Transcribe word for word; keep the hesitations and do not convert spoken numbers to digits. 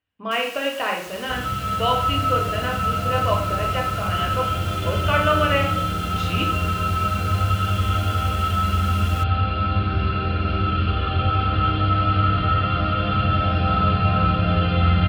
Michael टायसनान boxing करतना दुसऱ्या बॉक्सराच्या कानाचो फोटोच काडलो मरे. शी.